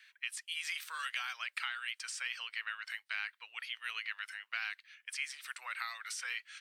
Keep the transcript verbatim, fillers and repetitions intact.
It's easy for a guy like Kyrie to say he'll give everything back, but would he really give everything back? It's easy for Dwight Howard to say,